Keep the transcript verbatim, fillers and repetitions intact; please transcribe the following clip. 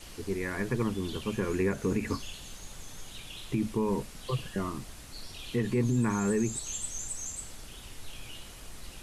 que quería el reconocimiento social obligatorio. Tipo, o sea, es que nada de